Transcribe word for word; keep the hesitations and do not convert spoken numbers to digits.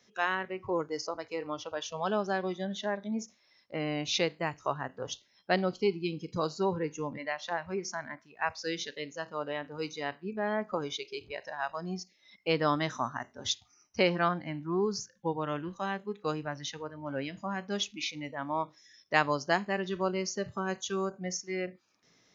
غرب کردستان و کرمانشاه و شمال آذربایجان شرقی نیز شدت خواهد داشت. و نکته دیگه این که تا ظهر جمعه در شهرهای صنعتی افزایش غلظت آلاینده‌های جوی و کاهش کیفیت هوا نیز ادامه خواهد داشت. تهران امروز غبارآلود خواهد بود، گاهی وزش باد ملایم خواهد داشت، بیشین دما دوازده درجه بالا صفر خواهد شد مثل